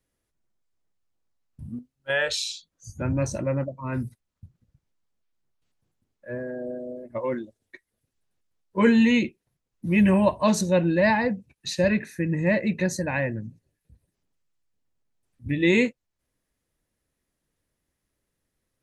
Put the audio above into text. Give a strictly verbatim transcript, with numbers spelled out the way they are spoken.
ماشي، استنى اسال انا بقى عندي. أه هقول لك. قول لي، مين هو اصغر لاعب شارك في نهائي كاس العالم؟ بيليه.